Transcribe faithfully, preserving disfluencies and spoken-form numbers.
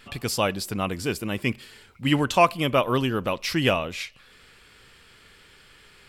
Pick a side is to not exist. And I think we were talking about earlier about triage.